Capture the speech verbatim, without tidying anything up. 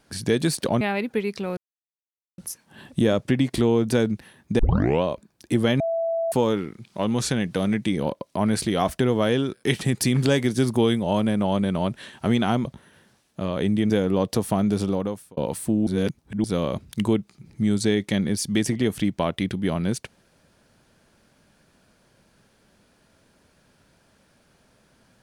They're just on. Yeah, very pretty clothes. Yeah, pretty clothes, and the event for almost an eternity. Honestly, after a while, it, it seems like it's just going on and on and on. I mean, I'm uh, Indians are lots of fun. There's a lot of uh, food. There's uh, good music, and it's basically a free party, to be honest.